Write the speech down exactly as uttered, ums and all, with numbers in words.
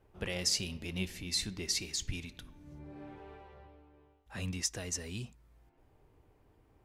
Prece em benefício desse espírito. Ainda estás aí?